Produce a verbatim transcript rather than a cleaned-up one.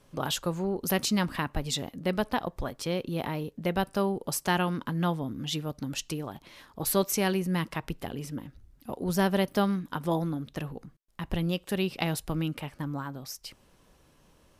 Blažkovú začínam chápať, že debata o plete je aj debatou o starom a novom životnom štýle, o socializme a kapitalizme, o uzavretom a voľnom trhu a pre niektorých aj o spomienkach na mladosť.